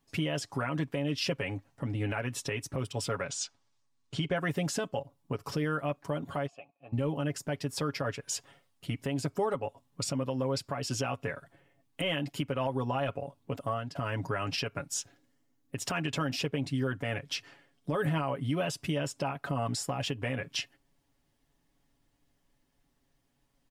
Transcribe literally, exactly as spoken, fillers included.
P S Ground Advantage shipping from the United States Postal Service. Keep everything simple with clear upfront pricing and no unexpected surcharges. Keep things affordable with some of the lowest prices out there. And keep it all reliable with on-time ground shipments. It's time to turn shipping to your advantage. Learn how at U S P S dot com slash advantage.